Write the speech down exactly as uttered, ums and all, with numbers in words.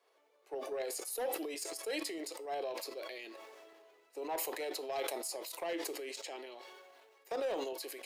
progress. So please stay tuned right up to the end. Do not forget to like and subscribe to this channel. Turn on notifications.